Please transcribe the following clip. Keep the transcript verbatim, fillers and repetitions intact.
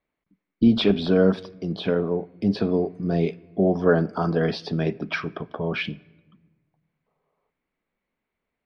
Each observed interval, interval may over- and underestimate the true proportion.